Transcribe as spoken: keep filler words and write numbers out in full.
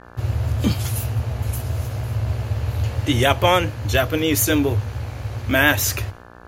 The Yapan, Japanese symbol, mask.